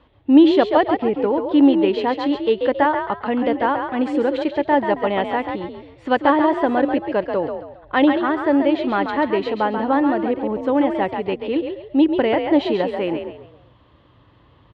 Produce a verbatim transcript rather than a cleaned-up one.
मी शपथ घेतो की मी देशाची एकता, अखंडता आणि सुरक्षितता जपण्यासाठी स्वतःला समर्पित करतो आणि हा संदेश माझ्या देशबांधवांमध्ये पोहोचवण्यासाठी देखील मी प्रयत्नशील असेन.